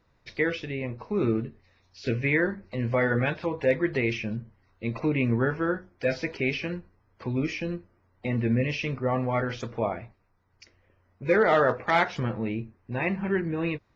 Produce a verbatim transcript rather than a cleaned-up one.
scarcity include severe environmental degradation, including river desiccation, pollution, and diminishing groundwater supply. There are approximately nine hundred million